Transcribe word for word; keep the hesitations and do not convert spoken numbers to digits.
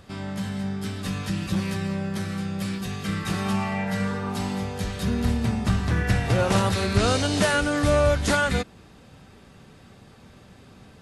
Well, I'm running down the road trying to